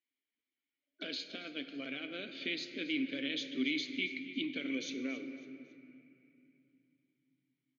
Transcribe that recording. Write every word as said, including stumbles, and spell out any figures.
Està declarada Festa d'Interès Turístic Internacional.